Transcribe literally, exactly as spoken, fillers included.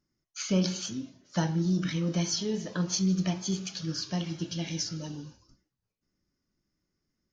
Celle-ci, femme libre et audacieuse, intimide Baptiste qui n'ose pas lui déclarer son amour.